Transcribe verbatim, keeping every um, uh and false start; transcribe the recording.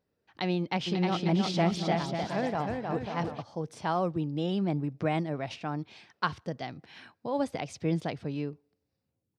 I mean, actually, I mean, not actually, many not chefs that I've heard of would have a hotel rename and rebrand a restaurant after them. What was the experience like for you?